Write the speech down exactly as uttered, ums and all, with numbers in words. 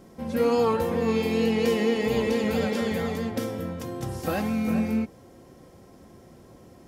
ചോട്ടേ